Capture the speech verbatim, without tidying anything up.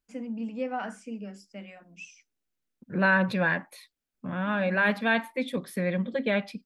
seni bilge ve asil gösteriyormuş. Lacivert. Ay, laciverti de çok severim. Bu da gerçek